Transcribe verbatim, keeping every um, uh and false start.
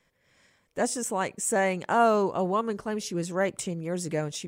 That's just like saying, oh, a woman claims she was raped ten years ago and she